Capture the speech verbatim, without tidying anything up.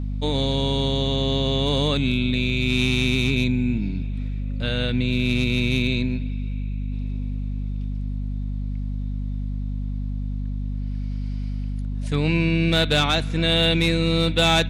آمين. ثم بعثنا من بعد